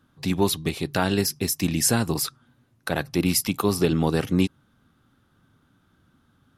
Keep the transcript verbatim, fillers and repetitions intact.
motivos vegetales estilizados, característicos del modernismo.